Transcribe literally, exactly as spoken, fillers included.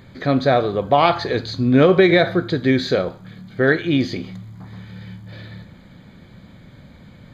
It comes out of the box. It's no big effort to do so. It's very easy.